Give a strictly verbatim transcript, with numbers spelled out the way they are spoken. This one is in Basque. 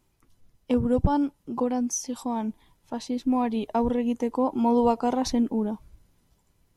Europan gorantz zihoan faxismoari aurre egiteko modu bakarra zen hura.